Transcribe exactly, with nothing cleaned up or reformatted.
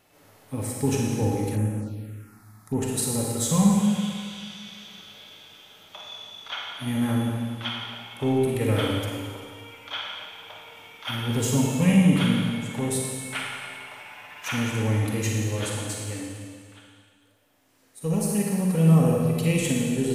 of pushing pull. You can push to select the song and then pull to get out of it. And with the song playing, you can of course change the orientation of the voice once again. So let's take a look at another application that uses